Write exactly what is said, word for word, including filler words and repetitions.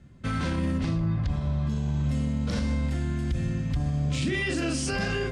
Jesus said